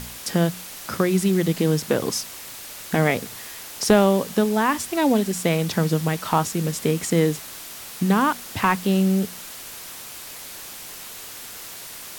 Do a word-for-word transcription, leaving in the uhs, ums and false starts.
to crazy, ridiculous bills. All right. So the last thing I wanted to say in terms of my costly mistakes is not packing